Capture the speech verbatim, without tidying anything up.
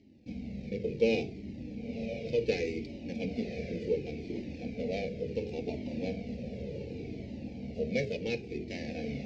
แต่ผมก็เข้าใจนะครับที่ของคุณส่วนบางส่วนครับแต่ว่าผมต้องขอบอกก่อนว่าผมไม่สามารถเปลี่ยนใจอะไร